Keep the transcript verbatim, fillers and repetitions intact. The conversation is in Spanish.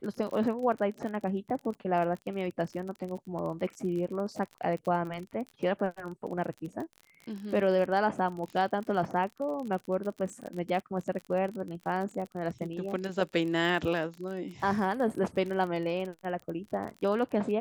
los tengo, los tengo guardaditos en la cajita porque la verdad que en mi habitación no tengo como dónde exhibirlos adecuadamente. Quiero poner una repisa, uh-huh. pero de verdad las amo. Cada tanto las saco, me acuerdo, pues me lleva como ese recuerdo de la infancia cuando las tenía. Te pones a peinarlas, ¿no? Ajá, les, les peino la melena, la colita. Yo lo que hacía